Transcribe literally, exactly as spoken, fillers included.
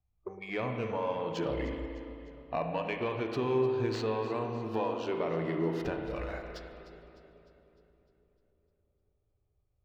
میان ما جاری، اما نگاه تو هزاران واژه برای گفتن دارد.